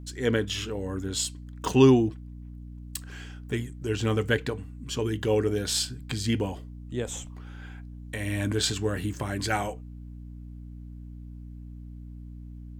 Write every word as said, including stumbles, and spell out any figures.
image or this clue, they there's another victim. So they go to this gazebo. Yes. And this is where he finds out